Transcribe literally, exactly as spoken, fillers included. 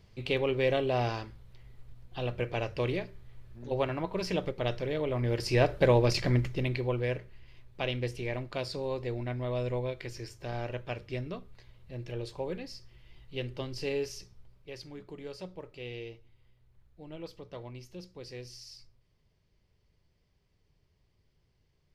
que volver a la, a la preparatoria. O bueno, no me acuerdo si la preparatoria o la universidad, pero básicamente tienen que volver para investigar un caso de una nueva droga que se está repartiendo entre los jóvenes. Y entonces es muy curiosa porque uno de los protagonistas pues es